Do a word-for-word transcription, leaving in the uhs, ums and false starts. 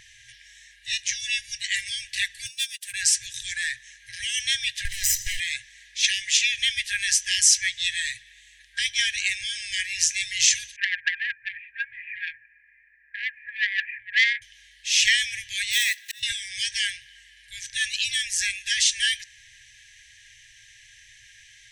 یه جوری بود امام تکون نمیتونست بخوره، راه نمیتونست بره، شمشیر نمیتونست دست بگیره. اگر امام مریض نمیشد گردنه کشته میشد. شمر با یه عده‌ای آمدن گفتن اینم زندش نگذارید.